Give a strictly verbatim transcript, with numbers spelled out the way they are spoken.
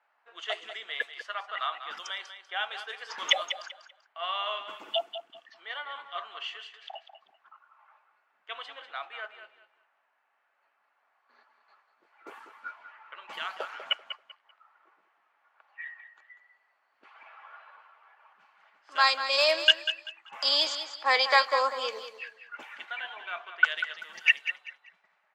पूछे हिंदी में कि सर आपका नाम क्या, तो मैं क्या मैं इस तरीके से बोलूँगा, मेरा नाम अरुण वशिष्ठ, क्या मुझे मेरा नाम भी याद नहीं? मैडम क्या कर रहे हैं? My name is Harita Kohil. कितना टाइम हो गया आपको तैयारी करते हुए?